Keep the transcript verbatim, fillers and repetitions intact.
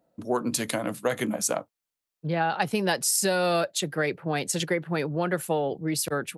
important to kind of recognize that. Yeah, I think that's such a great point. Such a great point. Wonderful research.